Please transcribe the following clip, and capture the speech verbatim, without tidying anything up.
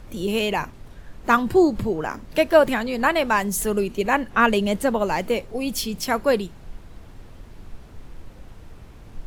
伫迄啦，东瀑布啦。结果听见咱的万事类伫咱阿玲的节目内底维持超过二